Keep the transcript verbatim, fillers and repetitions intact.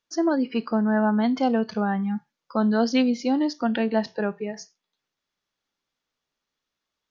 Se modificó nuevamente al otro año, con dos divisiones con reglas propias.